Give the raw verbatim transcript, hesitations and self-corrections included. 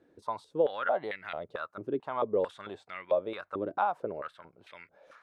som svarar i den här enkäten. För det kan vara bra som lyssnare att bara veta vad det är för några som, som